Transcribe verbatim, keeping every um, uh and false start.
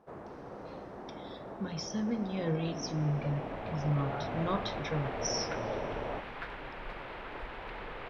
My seven-year resume gap is not not drugs.